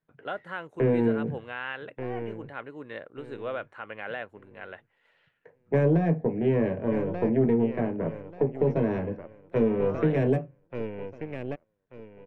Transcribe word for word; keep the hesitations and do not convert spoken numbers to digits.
แล้วทางคุเอณคริสนะครับผมองานแรกๆที่คุณทำที่คุณเนี่ยรู้สึกว่าแบบทำเป็นงานแรกของคุณคืองานอะไรงานแรกผมเนี่ยเออผมอยู่ในวงการแบบโฆษณานะเออซึ่งงานแรก